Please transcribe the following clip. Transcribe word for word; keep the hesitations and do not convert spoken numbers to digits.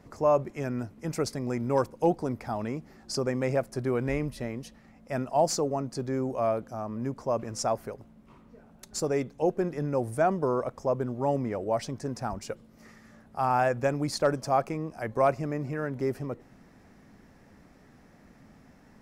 club in, interestingly, North Oakland County, so they may have to do a name change, and also wanted to do a um, new club in Southfield. So they opened in November a club in Romeo, Washington Township. Uh, then we started talking. I brought him in here and gave him a